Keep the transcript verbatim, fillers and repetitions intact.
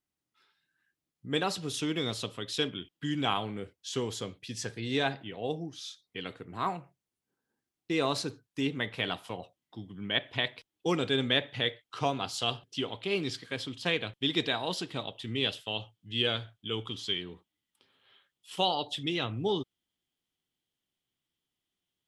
Men også på søgninger som for eksempel bynavne, såsom pizzeria i Aarhus eller København. Det er også det, man kalder for Google Map Pack. Under denne Map Pack kommer så de organiske resultater, hvilket der også kan optimeres for via Local S E O. For at optimere mod